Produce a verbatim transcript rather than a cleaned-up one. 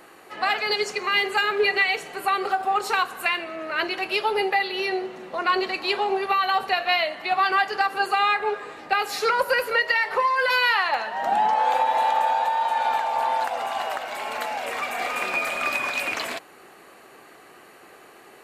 Weil wir nämlich gemeinsam hier eine echt besondere Botschaft senden an die Regierung in Berlin und an die Regierung überall auf der Welt. Wir wollen heute dafür sorgen, dass Schluss ist mit der Kohle!